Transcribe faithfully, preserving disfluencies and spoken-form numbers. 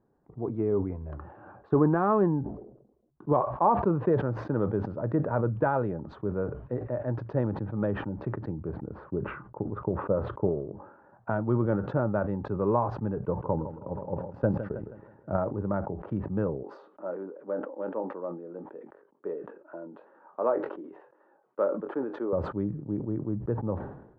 What year are we in now? So we're now in, well, after the theatre and cinema business, I did have a dalliance with an entertainment information and ticketing business, which was called First Call. And we were going to turn that into the last minute dot com of, of, of the century uh, with a man called Keith Mills, uh, who went, went on to run the Olympic bid. And I liked Keith, but between the two of us, we, we, we, we'd bitten off